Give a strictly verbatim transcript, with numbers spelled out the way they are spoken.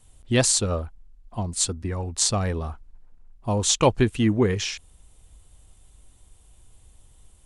"Yes, sir," answered the old sailor. "I'll stop if you wish."